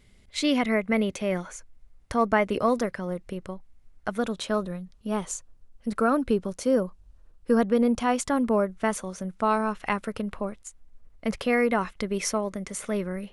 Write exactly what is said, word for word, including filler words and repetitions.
She had heard many tales, told by the older colored people, of little children, yes, and grown people too, who had been enticed on board vessels in far-off African ports and carried off to be sold into slavery.